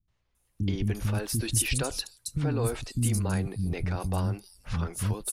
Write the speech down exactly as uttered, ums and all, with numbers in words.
Ebenfalls durch die Stadt verläuft die Main-Neckar-Bahn Frankfurt.